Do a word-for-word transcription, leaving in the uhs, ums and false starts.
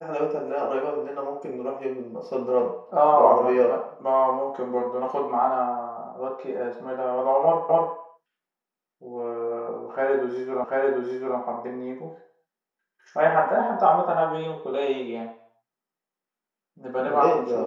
حلاوتها إنها قريبة مننا، ممكن نروح يوم صد رد اه ما, بالعربيات. ما, ما ممكن برضو ناخد معانا الواد كي اسمه ايه ده الواد عمر و- وخالد وزيزو لو خالد وزيزو لو حابين يجوا. اي حد اي حد عامة حابب يجي من الكلية يجي يعني. نبقى نبعت ماشي ونشوف. ده.